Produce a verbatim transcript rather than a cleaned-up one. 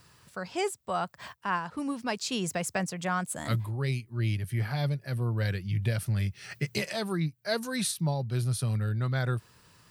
for his book, uh, Who Moved My Cheese by Spencer Johnson. A great read. If you haven't ever read it, you definitely, every every small business owner, no matter